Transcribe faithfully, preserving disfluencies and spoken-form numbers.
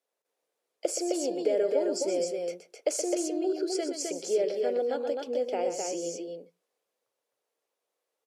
asmi yedder ɣurzant, asmi yemmut ussan seg yir tamnaḍt akken ad t-ɛazzin.